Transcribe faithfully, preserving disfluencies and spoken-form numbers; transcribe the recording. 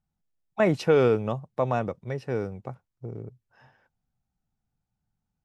ไม่เชิงเนาะ ประมาณแบบไม่เชิงเปล่า? เออ